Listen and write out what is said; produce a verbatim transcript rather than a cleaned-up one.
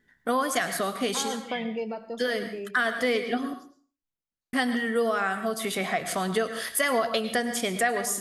然后我想说可以去那啊，边，风给吧，就风给。对啊，对，然后看日落啊，然后吹吹海风，就在我 intern 前，在我实